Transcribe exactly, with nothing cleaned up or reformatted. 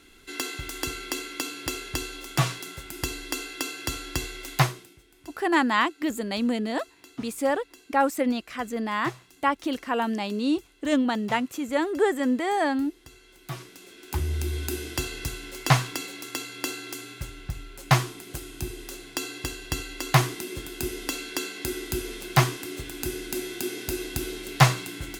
खोनाना गोजोन्नाय मोनो बिसोर गावसोरनि खाजोना दाखिल खालामनायनि रोंमोन्दांथिजों गोजोनदों।